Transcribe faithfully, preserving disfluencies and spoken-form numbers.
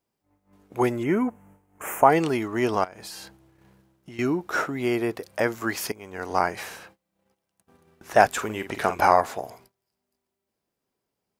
When you finally realize you created everything in your life, that's when you become powerful.